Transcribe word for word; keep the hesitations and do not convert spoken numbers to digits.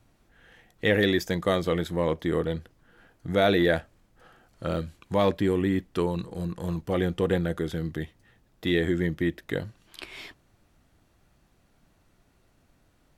erillisten kansallisvaltioiden väliä valtioliittoon on, on paljon todennäköisempi tie hyvin pitkään.